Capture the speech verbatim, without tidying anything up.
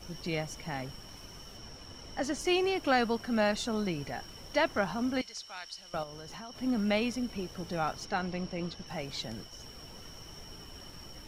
with G S K. As a senior global commercial leader, Deborah humbly describes her role as helping amazing people do outstanding things for patients.